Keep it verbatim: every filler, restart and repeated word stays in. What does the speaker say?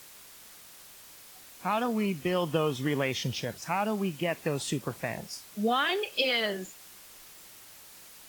How do we build those relationships? How do we get those super fans? One is